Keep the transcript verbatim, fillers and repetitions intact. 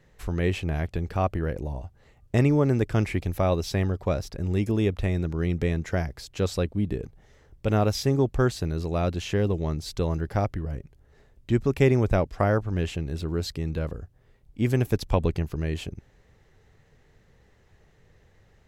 Information Act and copyright law. Anyone in the country can file the same request and legally obtain the marine band tracks, just like we did, but not a single person is allowed to share the ones still under copyright. Duplicating without prior permission is a risky endeavor, even if it's public information.